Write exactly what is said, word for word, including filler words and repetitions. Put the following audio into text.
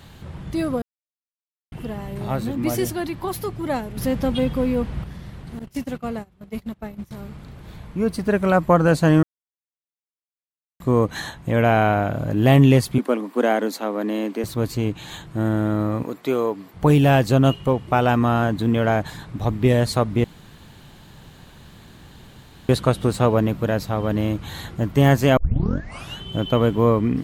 त्यो कुरा आयो। विशेष गरी कस्तो कुराहरू चाहिँ तपाईँको यो चित्रकलाहरूमा देख्न पाइन्छ? यो चित्रकला प्रदर्शनी को एउटा ल्यान्डलेस पिपलको कुराहरू छ भने त्यसपछि त्यो पहिला जनकको पालामा जुन एउटा भव्य सभ्य कस्तो छ भन्ने कुरा छ भने त्यहाँ चाहिँ तपाईँको